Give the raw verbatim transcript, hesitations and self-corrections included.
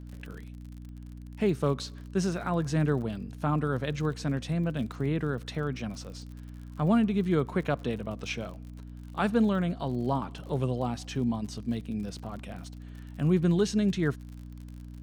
Hey folks, this is Alexander Wynn, founder of Edgeworks Entertainment and creator of Terra Genesis. I wanted to give you a quick update about the show. I've been learning a lot over the last two months of making this podcast, and we've been listening to your